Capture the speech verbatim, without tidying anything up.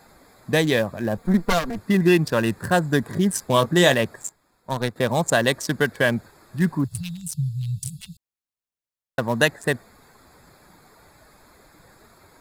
D'ailleurs, la plupart des pilgrims sur les traces de Christ sont appelés Alex, en référence à Alex Supertramp. Du coup, avant d'accepter